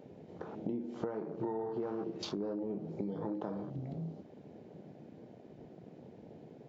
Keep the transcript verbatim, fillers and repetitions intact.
Deep fried ngoh hiang is well known in my hometown.